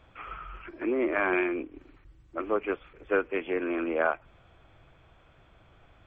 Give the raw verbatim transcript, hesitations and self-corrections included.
Ini eh, lo just se te gelin ya.